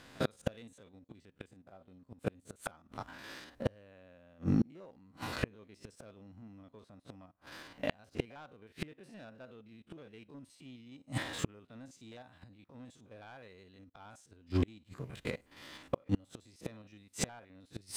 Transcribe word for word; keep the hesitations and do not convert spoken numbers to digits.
trasparenza con cui si è presentato in conferenza stampa. Eh, io credo che sia stata un, una cosa, insomma, eh, ha spiegato per filo e per segno, ha dato addirittura dei consigli sull'eutanasia di come superare l'impasse giuridico, perché poi il nostro sistema giudiziario, il nostro sistema